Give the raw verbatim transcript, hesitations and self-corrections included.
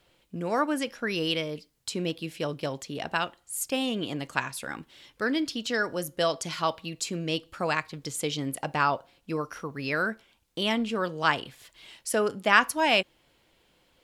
nor was it created to make you feel guilty about staying in the classroom. Burned In Teacher was built to help you to make proactive decisions about your career and your life. So that's why